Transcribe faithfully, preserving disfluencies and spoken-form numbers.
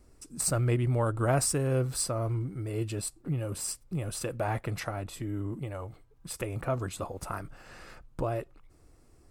Some may be more aggressive. Some may just, you know, you know, sit back and try to, you know, stay in coverage the whole time. But